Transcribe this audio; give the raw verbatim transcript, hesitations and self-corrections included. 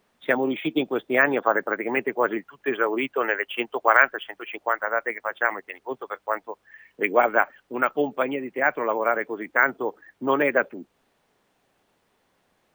siamo riusciti in questi anni a fare praticamente quasi il tutto esaurito nelle centoquaranta centocinquanta date che facciamo, e tieni conto, per quanto riguarda una compagnia di teatro, lavorare così tanto non è da tutti.